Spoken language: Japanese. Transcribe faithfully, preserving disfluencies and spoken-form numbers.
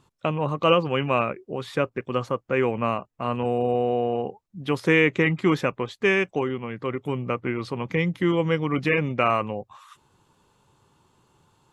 あの、図らずも今おっしゃってくださったような、あの、女性研究者としてこういうのに取り組んだという、その研究をめぐるジェンダーの